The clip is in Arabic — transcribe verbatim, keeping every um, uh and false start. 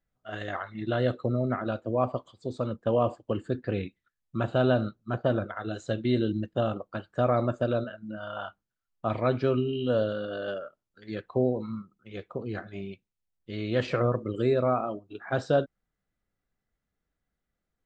آه، يعني لا يكونون على توافق، خصوصا التوافق الفكري. مثلا مثلا على سبيل المثال، قد ترى مثلا أن الرجل آه، يكون يكون يعني يشعر بالغيرة أو الحسد